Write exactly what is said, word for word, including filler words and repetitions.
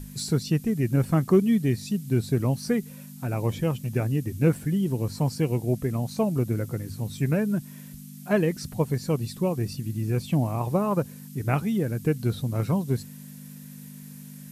Société des Neuf Inconnus décide de se lancer à la recherche du dernier des neuf livres censés regrouper l'ensemble de la connaissance humaine. Alex, professeur d'histoire des civilisations à Harvard, et Marie à la tête de son agence de